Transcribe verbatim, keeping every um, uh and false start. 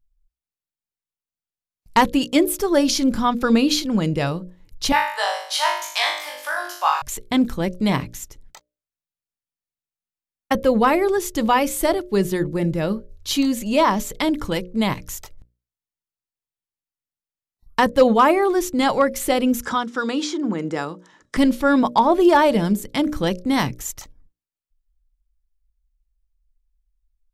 At the Installation Confirmation window, check the Checked and Confirmed box and click Next. At the Wireless Device Setup Wizard window, choose Yes and click Next. At the Wireless Network Settings Confirmation window, confirm all the items and click Next.